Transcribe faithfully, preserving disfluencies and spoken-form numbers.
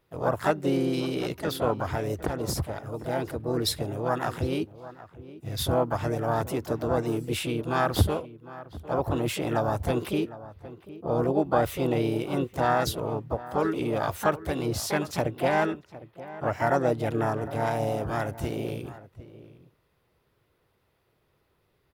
warqadii ka soo baxday taliska hoggaanka booliskana waan akhriyay ee soo baxday labaatan iyo toddobadii bishii Maarso laba kun iyo shan iyo labaatan oo lagu baafinayay intaas oo boqol iyo afartan iyo shan sargaal oo xerada jarnaalka ee maartay